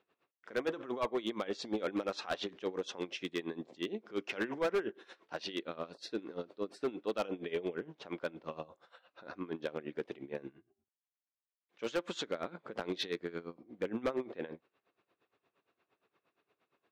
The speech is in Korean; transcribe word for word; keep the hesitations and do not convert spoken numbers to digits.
그럼에도 불구하고 이 말씀이 얼마나 사실적으로 성취됐는지 그 결과를 다시 어, 쓴, 어, 또, 쓴 또 다른 내용을 잠깐 더 한 문장을 읽어드리면 조세푸스가 그 당시에 그 멸망되는